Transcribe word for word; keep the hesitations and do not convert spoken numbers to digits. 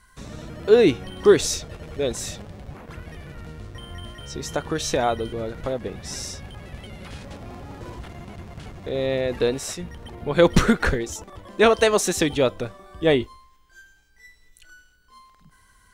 Ai, curse. Dane-se. Você está curseado agora, parabéns. É, dane-se. Morreu por curse. Derrotei você, seu idiota. E aí?